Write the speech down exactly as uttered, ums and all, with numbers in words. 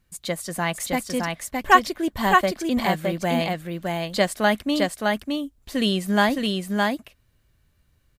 Just as I expected, just as I expected. Practically perfect, practically in, perfect every way. in every way. Just like me, just like me. Please like, please like.